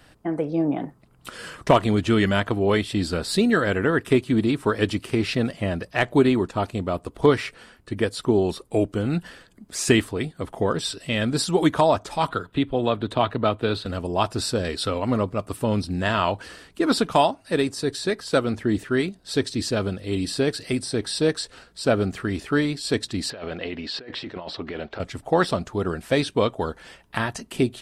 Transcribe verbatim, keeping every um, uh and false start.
and the union. Talking with Julia McEvoy. She's a senior editor at K Q E D for Education and Equity. We're talking about the push to get schools open safely, of course. And this is what we call a talker. People love to talk about this and have a lot to say. So I'm going to open up the phones now. Give us a call at eight six six, seven three three, six seven eight six, eight six six, seven three three, six seven eight six. You can also get in touch, of course, on Twitter and Facebook. We're at K Q